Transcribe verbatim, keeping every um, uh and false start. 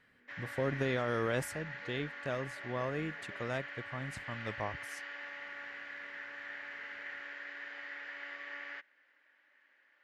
Before they are arrested, Dave tells Wally to collect the coins from the box.